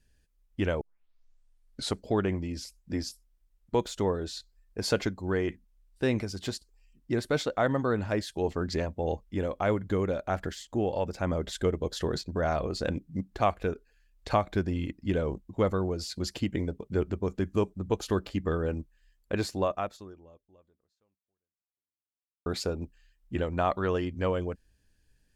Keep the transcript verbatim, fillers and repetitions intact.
you know, supporting these these bookstores is such a great thing, because it's just, you know, especially I remember in high school, for example, you know, I would go to after school all the time. I would just go to bookstores and browse and talk to talk to the, you know, whoever was was keeping the the the book the, book, the bookstore keeper, and I just love absolutely loved loved it. It was so important. Person, you know, not really knowing what